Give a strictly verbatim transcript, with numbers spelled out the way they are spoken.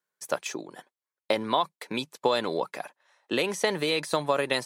Stationen. En mack mitt på en åker. Längs en väg som var i den